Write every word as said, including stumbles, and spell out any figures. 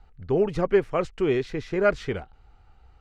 দৌড়ঝাঁপে first হয়ে সে সেরার সেরা।